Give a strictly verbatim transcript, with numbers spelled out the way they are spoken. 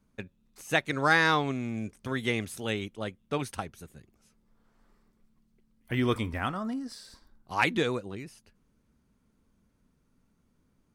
a second round three game slate, like those types of things. Are you looking down on these? I do, at least.